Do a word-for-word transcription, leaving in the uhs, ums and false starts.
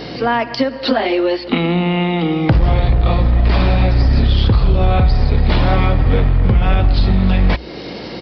Like to play with mm, rite of passage, classic habit matching.